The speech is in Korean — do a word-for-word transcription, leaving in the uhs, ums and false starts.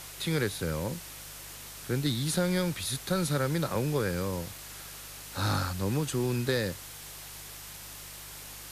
팅을 했어요. 그런데 이상형 비슷한 사람이 나온 거예요. 아, 너무 좋은데